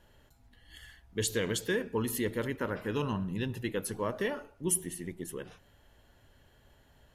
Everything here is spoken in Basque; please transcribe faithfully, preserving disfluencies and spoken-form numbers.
Besteak beste, poliziak herritarrak edonon identifikatzeko atea guztiz ireki zuen.